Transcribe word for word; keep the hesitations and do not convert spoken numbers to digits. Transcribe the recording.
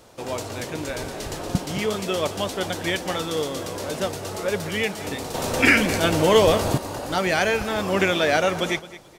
ಯಾಕಂದರೆ ಈ ಒಂದು ಅಟ್ಮಾಸ್ಫಿಯರ್ನ ಕ್ರಿಯೇಟ್ ಮಾಡೋದು it's a very brilliant thing. And more over ನಾವು ಯಾರ್ಯಾರನ್ನ ನೋಡಿರಲ್ಲ, ಯಾರ್ಯಾರ ಬಗ್ಗೆ